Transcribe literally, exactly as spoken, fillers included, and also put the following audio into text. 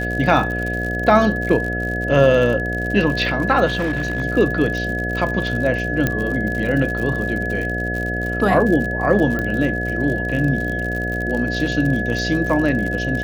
你看啊，当就呃那种强大的生物，它是一个个体，它不存在任何与别人的隔阂，对不对？对。而我而我们人类，比如我跟你，我们其实你的心装在你的身体